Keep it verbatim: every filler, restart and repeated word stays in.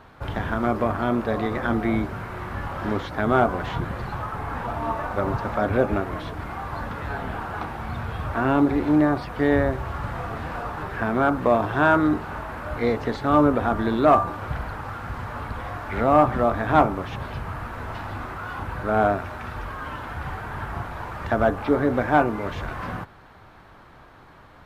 که همه با هم در یک امری مجتمع باشید و متفرق نباشید. امر این است که همه با هم اعتصام به حبل الله، راه راه حق باشد و توجه به حق باشد.